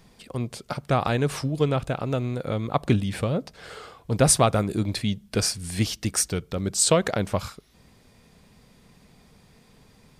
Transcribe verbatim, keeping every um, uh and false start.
und habe da eine Fuhre nach der anderen ähm, abgeliefert. Und das war dann irgendwie das Wichtigste, damit das Zeug einfach